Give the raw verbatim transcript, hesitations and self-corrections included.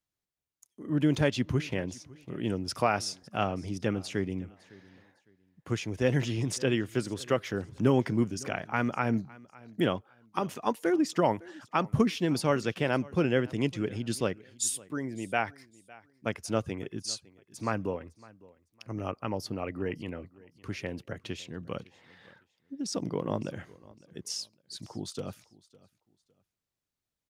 We're doing Tai Chi push hands. You know, in this class, um, he's demonstrating pushing with energy instead of your physical structure. No one can move this guy. I'm, I'm, you know, I'm, I'm fairly strong. I'm pushing him as hard as I can. I'm putting everything into it. And he just like springs me back like it's nothing. It's, it's mind blowing. I'm not, I'm also not a great, you know, push hands practitioner, but there's something going on there. It's some cool stuff.